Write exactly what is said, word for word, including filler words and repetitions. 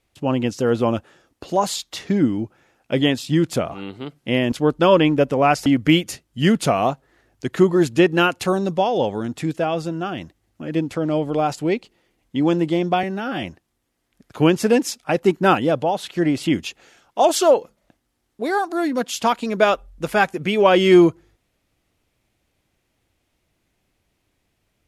one against Arizona, plus two against Utah. Mm-hmm. And it's worth noting that the last time you beat Utah, the Cougars did not turn the ball over in two thousand nine. Well, they didn't turn over last week. You win the game by nine. Coincidence? I think not. Yeah, ball security is huge. Also, we aren't really much talking about the fact that B Y U